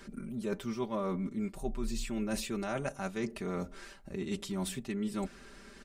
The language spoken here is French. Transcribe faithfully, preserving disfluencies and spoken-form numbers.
il y a toujours euh, une proposition nationale avec euh, et qui ensuite est mise en